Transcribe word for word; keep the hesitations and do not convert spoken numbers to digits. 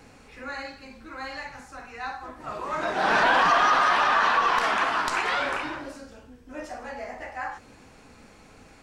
Cruel, qué cruel la casualidad, por favor. Nosotros, nuestra hermana hasta acá.